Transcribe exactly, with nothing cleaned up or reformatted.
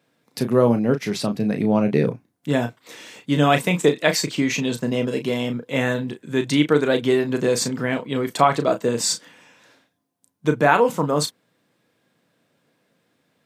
to grow and nurture something that you want to do. Yeah. You know, I think that execution is the name of the game. And the deeper that I get into this, and Grant, you know, we've talked about this, the battle for most